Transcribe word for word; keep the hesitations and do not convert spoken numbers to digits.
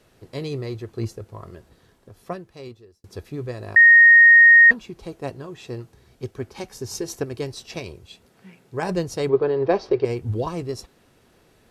in any major police department, the front page is, it's a few bad apples. Once you take that notion, it protects the system against change. Right. Rather than say, we're going to investigate why this